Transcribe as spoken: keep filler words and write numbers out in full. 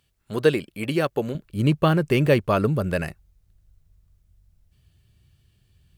முதலில் இடியாப்பமும் இனிப்பான தேங்காய்ப் பாலும் வந்தன.